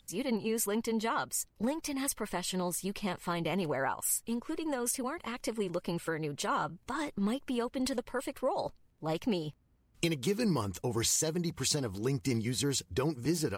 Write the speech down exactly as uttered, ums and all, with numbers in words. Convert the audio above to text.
you didn't use LinkedIn Jobs. LinkedIn has professionals you can't find anywhere else, including those who aren't actively looking for a new job, but might be open to the perfect role, like me. In a given month, over seventy percent of LinkedIn users don't visit